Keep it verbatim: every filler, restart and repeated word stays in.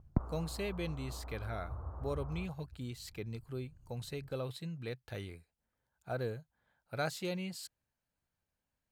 गंसे बेन्डी स्केटहा बरफनि हकी स्केटनिख्रुइ गंसे गोलावसिन ब्लेड थायो, आरो रासियानि स्केट